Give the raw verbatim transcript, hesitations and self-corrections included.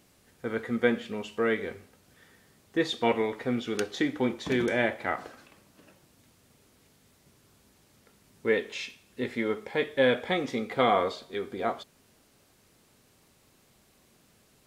of a conventional spray gun. This model comes with a two point two air cap, which if you were pa uh, painting cars, it would be absolutely